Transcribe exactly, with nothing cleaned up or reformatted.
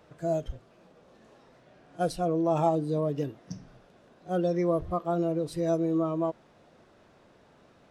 وبركاته. أسأل الله عز وجل الذي وفقنا لصيام ما مضى